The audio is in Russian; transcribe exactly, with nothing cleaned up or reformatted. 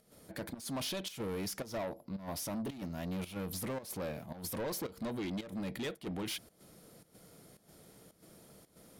как на сумасшедшую и сказал: но, Сандрин, они же взрослые, у взрослых новые нервные клетки больше...